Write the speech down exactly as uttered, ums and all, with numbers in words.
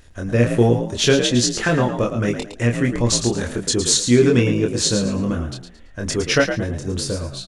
and therefore the churches cannot but make every possible effort to obscure the meaning of the Sermon on the Mount and to attract men to themselves.